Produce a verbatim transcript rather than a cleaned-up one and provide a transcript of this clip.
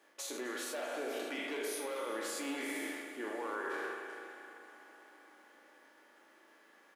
to be receptive, to be good soil to receive your word.